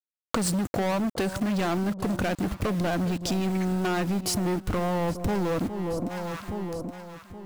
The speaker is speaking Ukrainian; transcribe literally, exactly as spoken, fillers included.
показником тих наявних конкретних проблем, які навіть не про полон.